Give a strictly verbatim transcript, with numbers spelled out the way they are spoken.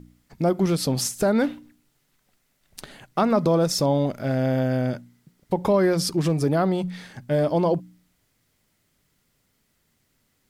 Na górze są sceny, a na dole są e, pokoje z urządzeniami. E, ono